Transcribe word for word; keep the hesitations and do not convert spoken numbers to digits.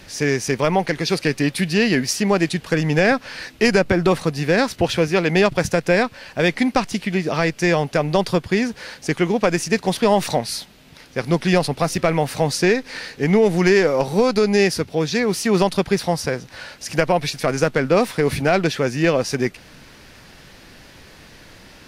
C'est vraiment quelque chose qui a été étudié. Il y a eu six mois d'études préliminaires et d'appels d'offres diverses pour choisir les meilleurs prestataires, avec une particularité en termes d'entreprise, c'est que le groupe a décidé de construire en France. C'est-à-dire que nos clients sont principalement français et nous, on voulait redonner ce projet aussi aux entreprises françaises. Ce qui n'a pas empêché de faire des appels d'offres et au final de choisir C D K.